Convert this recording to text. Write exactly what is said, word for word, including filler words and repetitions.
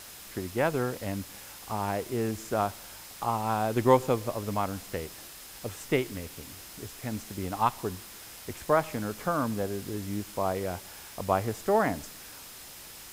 together, and uh, is uh, uh, the growth of, of the modern state, of state making. This tends to be an awkward expression or term that is used by, uh, by historians.